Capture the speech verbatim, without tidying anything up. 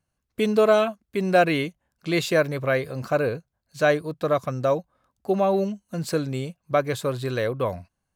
पिंडरा पिंडारी ग्लेशियरनिफ्राय ओंखारो जाय उत्तराखंडआव कुमाऊं ओनसोलनि बागेश्वर जिल्लायाव दं।